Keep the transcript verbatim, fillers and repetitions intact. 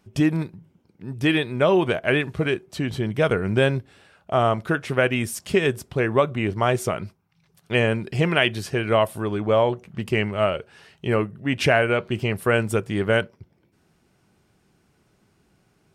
didn't didn't know that. I didn't put it two and two together. And then um, Kurt Trivedi's kids play rugby with my son. And him and I just hit it off really well. Became, uh, you know, we chatted up, became friends at the event.